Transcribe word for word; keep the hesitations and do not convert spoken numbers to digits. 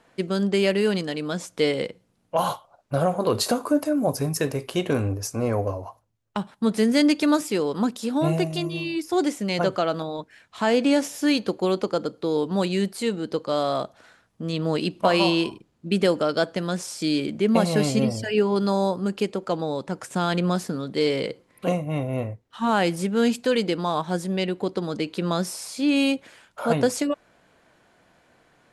自分でやるようになりまして、あ、なるほど。自宅でも全然できるんですね、ヨガは。あ、もう全然できますよ。まあ基え本的え、にそうですね。だはい。からあの、入りやすいところとかだと、もう YouTube とかにもういっぱあいビデオが上がってますし、で、あ、えまあ初心者え、用の向けとかもたくさんありますので、ええ、ええ、ええ、はい、自分一人でまあ始めることもできますし、はい。私は